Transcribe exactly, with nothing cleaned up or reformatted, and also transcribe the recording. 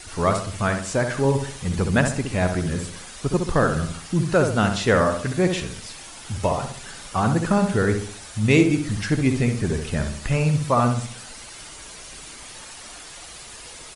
for us to find sexual and domestic happiness with a partner who does not share our convictions, but, on the contrary, may be contributing to the campaign funds